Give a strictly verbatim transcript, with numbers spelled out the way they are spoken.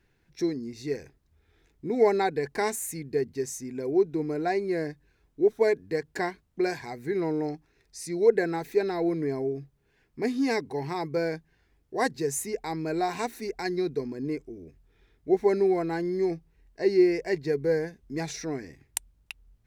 tso Niger. Nuwɔna ɖeka si ɖe dzesi le wo dome lae nye woƒe ɖeka kple havilɔlɔ̃ si woɖena fia na wo nɔewo. Mehiã gɔ̃ hã be woadze si ame la hafi anyo dɔme nɛ o. Woƒe nuwɔna nyo eye edze be míasrɔ̃e.